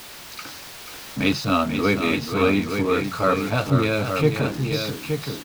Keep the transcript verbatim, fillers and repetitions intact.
Mason, Luigi, Carpathia, Kickers.